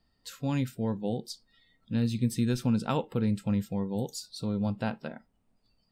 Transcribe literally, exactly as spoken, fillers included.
twenty-four volts. And as you can see, this one is outputting twenty-four volts, so we want that there.